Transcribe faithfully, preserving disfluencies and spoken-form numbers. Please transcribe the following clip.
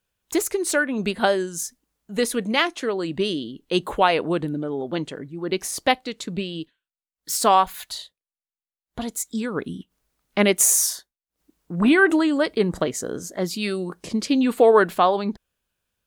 disconcerting because this would naturally be a quiet wood in the middle of winter. You would expect it to be soft, but it's eerie. And it's weirdly lit in places as you continue forward following.